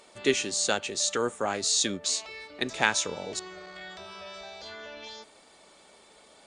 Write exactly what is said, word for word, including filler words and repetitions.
dishes such as stir-fries, soups, and casseroles.